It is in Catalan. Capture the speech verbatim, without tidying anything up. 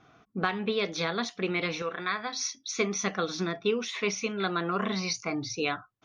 Van viatjar les primeres jornades sense que els natius fessin la menor resistència.